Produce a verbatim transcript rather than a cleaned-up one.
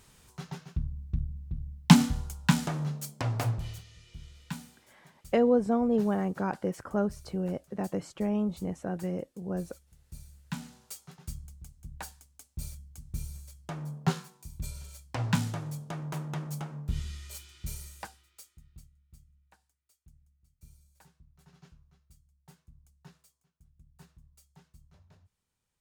It was only when I got this close to it that the strangeness of it was